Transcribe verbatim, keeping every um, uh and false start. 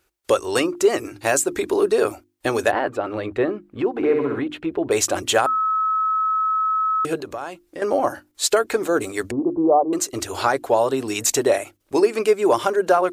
But LinkedIn has the people who do. And with ads on LinkedIn, you'll be able to reach people based on job, to buy, and more. Start converting your B two B audience into high-quality leads today. We'll even give you a one hundred dollars